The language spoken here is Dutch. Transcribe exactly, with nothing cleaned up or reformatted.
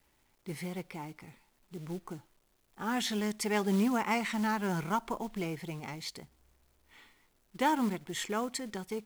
De verrekijker, de boeken, aarzelen terwijl de nieuwe eigenaar een rappe oplevering eiste. Daarom werd besloten dat ik,